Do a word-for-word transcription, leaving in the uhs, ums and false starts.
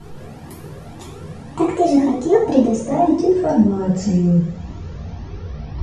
Как ты захотел предоставить информацию.